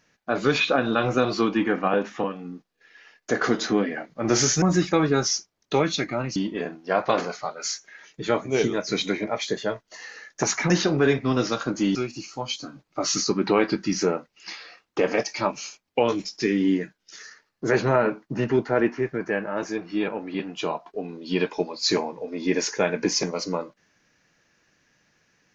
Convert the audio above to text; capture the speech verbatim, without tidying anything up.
erwischt einen langsam so die Gewalt von der Kultur her. Und das ist man sich, glaube ich, als Deutscher gar nicht, wie in Japan der Fall ist. Ich war auch in nee, China zwischendurch ein Abstecher. Das kann nicht unbedingt nur eine Sache, die so richtig vorstellen, was es so bedeutet, diese, der Wettkampf und die, sag ich mal, die Brutalität, mit der in Asien hier um jeden Job, um jede Promotion, um jedes kleine bisschen, was man